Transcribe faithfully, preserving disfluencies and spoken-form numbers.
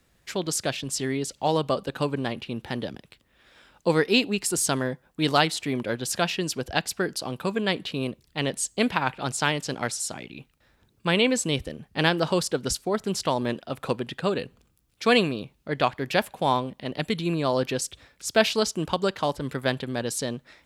virtual discussion series all about the COVID nineteen pandemic. Over eight weeks this summer, we live-streamed our discussions with experts on COVID nineteen and its impact on science and our society. My name is Nathan, and I'm the host of this fourth installment of COVID Decoded. Joining me are Doctor Jeff Kwong, an epidemiologist, specialist in public health and preventive medicine,